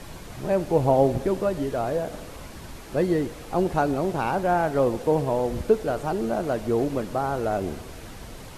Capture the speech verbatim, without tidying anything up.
Mấy ông cô hồn chứ có gì đợi á. Bởi vì ông thần ông thả ra rồi cô hồn, tức là thánh đó, là dụ mình ba lần.